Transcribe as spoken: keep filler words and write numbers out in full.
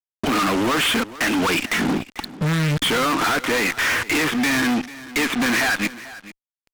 We're going to worship and wait. Mm. So I tell you, it's been it's been happening.